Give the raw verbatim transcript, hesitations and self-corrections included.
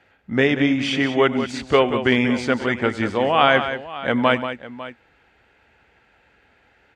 Maybe she wouldn't spill the beans simply because he's alive and might